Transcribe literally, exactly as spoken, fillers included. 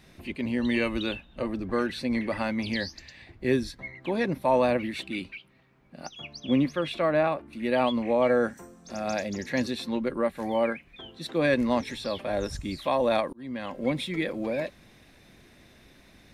if you can hear me over the over the birds singing behind me here, is go ahead and fall out of your ski. Uh, when you first start out, if you get out in the water uh, and you're transitioning a little bit rougher water, just go ahead and launch yourself out of the ski, fall out, remount. Once you get wet,